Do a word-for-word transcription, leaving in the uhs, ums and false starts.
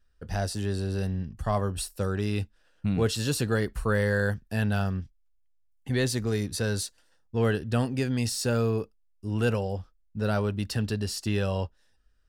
passages is in Proverbs thirty, hmm. which is just a great prayer. And um, he basically says, Lord, don't give me so little that I would be tempted to steal,